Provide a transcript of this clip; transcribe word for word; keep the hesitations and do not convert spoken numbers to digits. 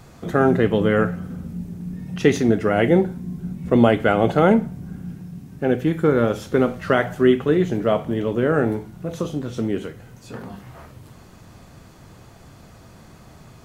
Turntable there, Chasing the Dragon from Mike Valentine. And if you could uh, spin up track three, please, and drop the needle there, and let's listen to some music. Certainly.